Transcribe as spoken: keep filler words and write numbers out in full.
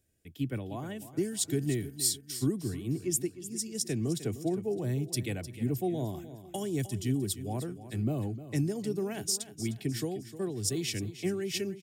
To keep it alive, there's good news. TruGreen is the easiest and most affordable way to get a beautiful lawn. All you have to do is water and mow, and they'll do the rest. Weed control, fertilization, aeration,